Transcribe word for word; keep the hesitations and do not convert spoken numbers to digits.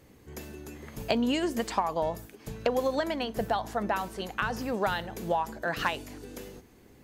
and use the toggle, it will eliminate the belt from bouncing as you run, walk, or hike.